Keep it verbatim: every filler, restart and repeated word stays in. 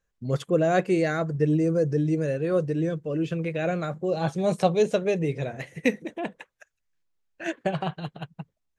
मुझको लगा कि आप दिल्ली में दिल्ली में रह रहे हो, दिल्ली में पॉल्यूशन के कारण आपको आसमान सफेद सफेद दिख रहा है।